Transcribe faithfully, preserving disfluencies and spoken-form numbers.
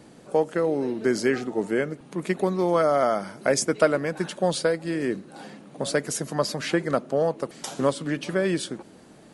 Qual que é o desejo do governo? Porque quando há, há esse detalhamento a gente consegue, consegue que essa informação chegue na ponta. O nosso objetivo é isso.